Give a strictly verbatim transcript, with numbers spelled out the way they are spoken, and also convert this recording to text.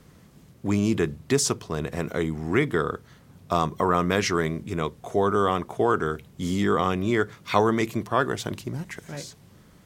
we need a discipline and a rigor um, around measuring, you know, quarter on quarter, year on year, how we're making progress on key metrics. Right.